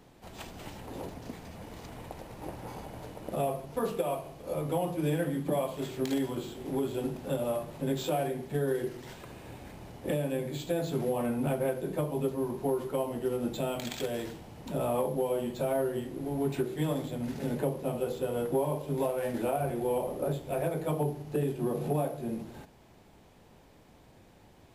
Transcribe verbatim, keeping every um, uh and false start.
Uh, first off, uh, going through the interview process for me was was an, uh, an exciting period and an extensive one. And I've had a couple different reporters call me during the time and say, uh, "Well, are you tired? Are you, what's your feelings?" And, and a couple times I said, "Well, it's a lot of anxiety." Well, I, I had a couple days to reflect and.